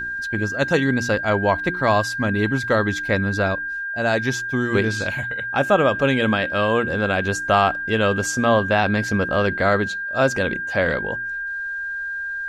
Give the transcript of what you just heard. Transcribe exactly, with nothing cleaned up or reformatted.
It's because I thought you were going to say, I walked across, my neighbor's garbage can was out, and I just threw Which, it in there. I thought about putting it in my own, and then I just thought, you know, the smell of that mixing with other garbage, oh, that's going to be terrible.